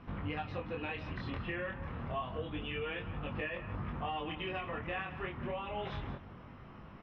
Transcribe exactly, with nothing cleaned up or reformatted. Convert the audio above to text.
you have something nice and secure uh, holding you in, okay? Uh, we do have our D A F brake throttles.